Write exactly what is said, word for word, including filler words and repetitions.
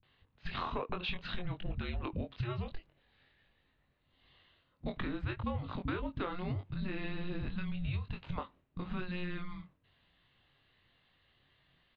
אנשים צריכים להיות מודעים לאופציה הזאת. אוקיי, זה כבר מחבר אותנו למיניות עצמה. אבל